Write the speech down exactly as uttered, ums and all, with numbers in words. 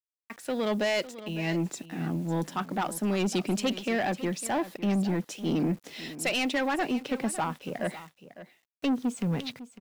a little bit, and um, we'll talk about some ways you can take care of yourself and your team. So Andrea, why don't you kick us off here? Thank you so much.